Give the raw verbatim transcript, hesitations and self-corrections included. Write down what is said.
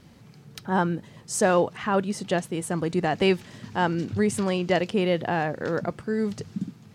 Um, so how do you suggest the Assembly do that? They've um, recently dedicated uh, or approved